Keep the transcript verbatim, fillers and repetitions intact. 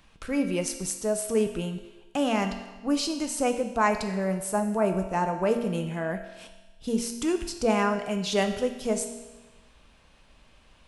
Previous was still sleeping, and, wishing to say goodbye to her in some way without awakening her, he stooped down and gently kissed